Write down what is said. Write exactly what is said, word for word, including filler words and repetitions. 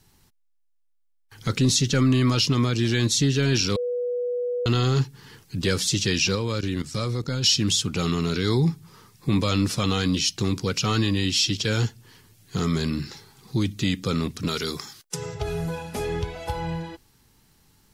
Akintsika amin'ny masona marirentsika izao dia afitsika izao ary mivavaka sy misodrano anareo homban'ny fanahin'izy Tompo hatrany eny isika. Amen. Hoy ity mpanomponareo.